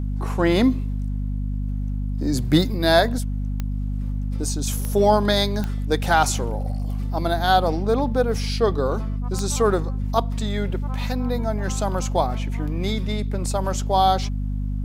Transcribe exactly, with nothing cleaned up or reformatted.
cream, these beaten eggs. This is forming the casserole. I'm gonna add a little bit of sugar. This is sort of up to you depending on your summer squash. If you're knee deep in summer squash,